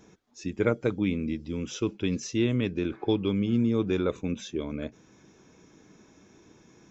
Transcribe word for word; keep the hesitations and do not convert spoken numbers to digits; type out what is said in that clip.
Si tratta quindi di un sottoinsieme del codominio della funzione.